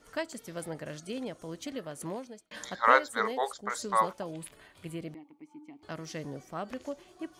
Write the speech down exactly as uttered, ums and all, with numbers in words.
В качестве вознаграждения получили возможность отправиться на экскурсию в Златоуст, где ребята посетят оружейную фабрику и